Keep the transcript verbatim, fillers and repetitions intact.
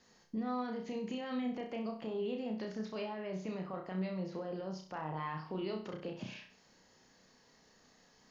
No, definitivamente tengo que ir y entonces voy a ver si mejor cambio mis vuelos para julio porque